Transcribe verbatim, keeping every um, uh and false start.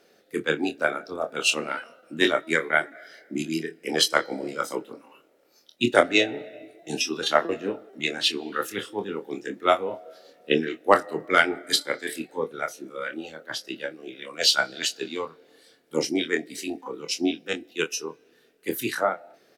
que permitan a toda persona de la tierra vivir en esta comunidad autónoma. Y también, en su desarrollo, viene a ser un reflejo de lo contemplado en el cuarto Plan Estratégico de la Ciudadanía Castellano y Leonesa en el Exterior dos mil veinticinco a dos mil veintiocho, que fija